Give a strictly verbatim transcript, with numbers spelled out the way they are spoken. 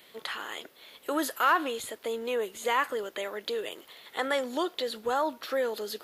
time. It was obvious that they knew exactly what they were doing, and they looked as well drilled as